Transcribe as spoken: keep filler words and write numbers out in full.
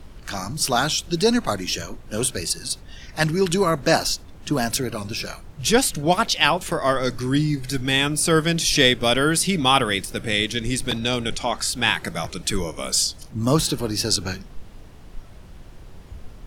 com slash The Dinner Party Show, no spaces, and we'll do our best to answer it on the show. Just watch out for our aggrieved manservant, Shea Butters. He moderates the page, and he's been known to talk smack about the two of us. Most of what he says about